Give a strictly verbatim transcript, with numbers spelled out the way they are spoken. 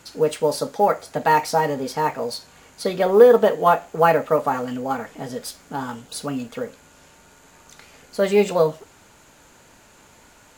which will support the back side of these hackles. So you get a little bit wi wider profile in the water as it's um, swinging through. So as usual,